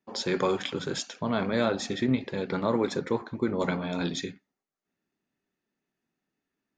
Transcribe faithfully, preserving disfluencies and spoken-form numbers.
Otse ebaühtlusest - vanemaealisi sünnitajaid on arvuliselt rohkem kui nooremaealisi.